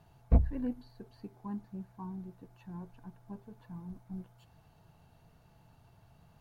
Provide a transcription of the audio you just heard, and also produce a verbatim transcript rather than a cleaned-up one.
Phillips subsequently founded a church at Watertown on the Chesapeake Bay.